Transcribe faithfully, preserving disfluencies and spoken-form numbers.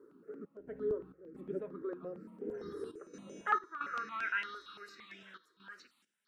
Alcohol or water, I will of course remain magic.